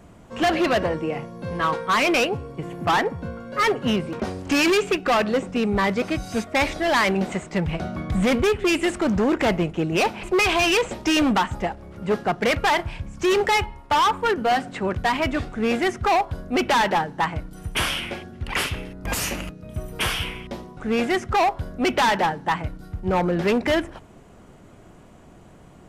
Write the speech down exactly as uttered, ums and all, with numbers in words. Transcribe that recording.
मतलब ही बदल दिया है। Now ironing is fun and easy. T V C Cordless Steam Magic एक प्रोफेशनल आयनिंग सिस्टम है। जिद्दी क्रीजेस को दूर करने के लिए इसमें है ये स्टीम बस्टर, जो कपड़े पर स्टीम का एक पावरफुल बर्स्ट छोड़ता है जो क्रीजेस को मिटा डालता है क्रीजेस को मिटा डालता है नॉर्मल रिंकल्स